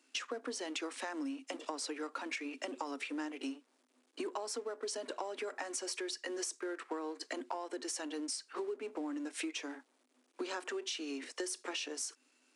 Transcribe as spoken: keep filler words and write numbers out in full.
You represent your family and also your country and all of humanity. You also represent all your ancestors in the spirit world and all the descendants who will be born in the future. We have to achieve this precious,